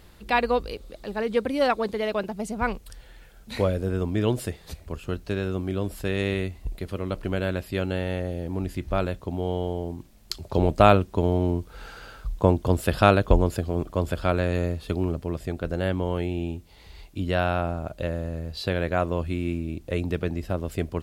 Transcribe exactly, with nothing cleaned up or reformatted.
cargo, yo he perdido la cuenta ya de cuántas veces van. Pues desde dos mil once, por suerte desde dos mil once, que fueron las primeras elecciones municipales como, como tal, con, con concejales, con once concejales según la población que tenemos y, y ya eh, segregados y, e independizados cien por